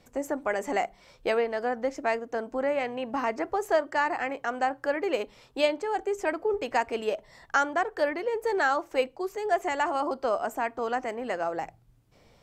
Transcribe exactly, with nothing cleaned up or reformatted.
ते संपन्न झाले। यावेळी नगराध्यक्ष पायक तनपुरे यांनी भाजप सरकार आणि आमदार कर्डिले यांच्यावरती सडकून टीका केली आहे। आमदार कर्डिलेंचं नाव फेकू सिंग असायला हवं होतं असा टोला त्यांनी लगावलाय।